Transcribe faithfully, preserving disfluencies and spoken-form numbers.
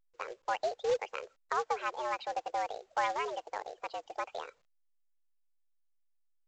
percent or eighteen percent also have intellectual disability or a learning disability such as dyslexia.